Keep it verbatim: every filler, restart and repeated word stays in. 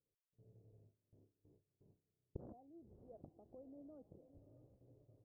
Салют, Сбер, спокойной ночи.